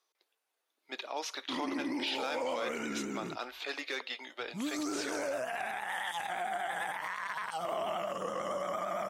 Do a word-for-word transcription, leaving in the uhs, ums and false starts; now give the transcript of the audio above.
Mit ausgetrockneten Schleimhäuten ist man anfälliger gegenüber Infektionen.